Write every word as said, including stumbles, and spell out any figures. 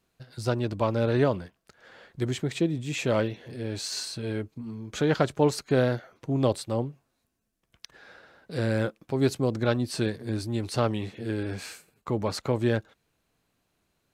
zaniedbane rejony. Gdybyśmy chcieli dzisiaj z, przejechać Polskę północną, powiedzmy od granicy z Niemcami w Kołbaskowie,